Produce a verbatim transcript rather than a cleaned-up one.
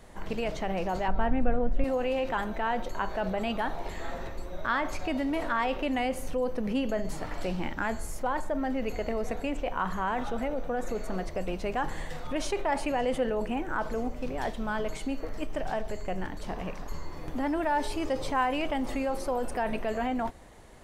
के लिए अच्छा रहेगा। व्यापार में बढ़ोतरी हो रही है, कामकाज आपका बनेगा। आज के दिन में आय के नए स्रोत भी बन सकते हैं। आज स्वास्थ्य संबंधी दिक्कतें हो सकती हैं, इसलिए आहार जो है वो थोड़ा सोच समझ कर लीजिएगा। वृश्चिक राशि वाले जो लोग हैं, आप लोगों के लिए आज माँ लक्ष्मी को इत्र अर्पित करना अच्छा रहेगा। धनु राशि the chariot and three of souls card निकल रहा है।